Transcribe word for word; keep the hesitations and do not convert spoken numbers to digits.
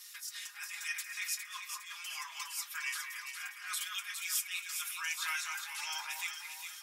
I think it takes a little more once the finish is back. As we look at these sneakers, the franchise overall, I think